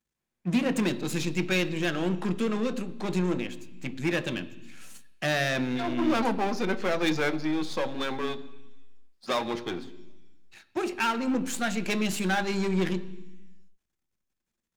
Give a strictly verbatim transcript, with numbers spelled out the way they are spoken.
Diretamente, ou seja, tipo, é do género, onde cortou no outro, continua neste, tipo, diretamente. Um... É um problema para uma cena que foi há dois anos e eu só me lembro de algumas coisas. Pois, há ali uma personagem que é mencionada e eu e a Rita...